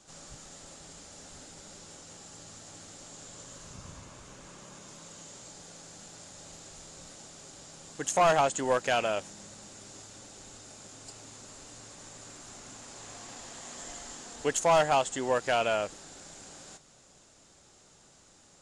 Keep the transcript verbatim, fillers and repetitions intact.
Which firehouse do you work out of? Which firehouse do you work out of?